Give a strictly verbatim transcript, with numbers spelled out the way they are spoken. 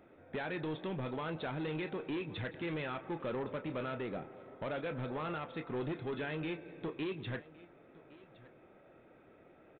प्यारे दोस्तों, भगवान चाह लेंगे तो एक झटके में आपको करोड़पति बना देगा, और अगर भगवान आपसे क्रोधित हो जाएंगे तो एक झटके